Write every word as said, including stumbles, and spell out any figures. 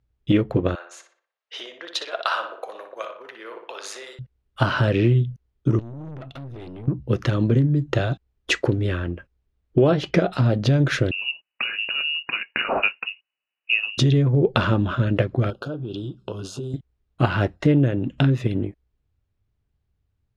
y'okubanza hindukira aha mukono gwa buryo oze ahari Lumumba Avenue otambure mita kikumi ana wahika aha junction gireho aha muhanda gwa kabiri oze aha Tenan Avenue